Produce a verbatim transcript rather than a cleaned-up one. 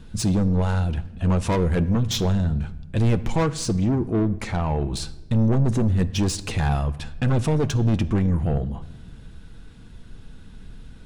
As a young lad, and my father had much land, and he had parks of year-old cows, and one of them had just calved, and my father told me to bring her home.